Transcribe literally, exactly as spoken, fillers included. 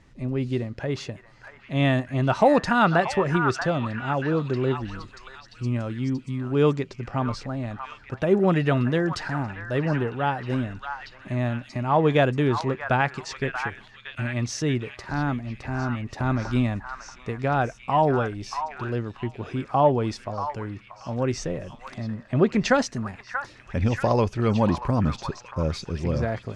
and we get impatient. And and the whole time, that's what he was telling them. I will deliver you. You know, you, you will get to the promised land. But they wanted it on their time. They wanted it right then. And, and all we got to do is look back at Scripture and, and see that time and time and time again that God always delivered people. He always followed through on what he said. And, and we can trust in that. And he'll follow through on what he's promised us as well. Exactly.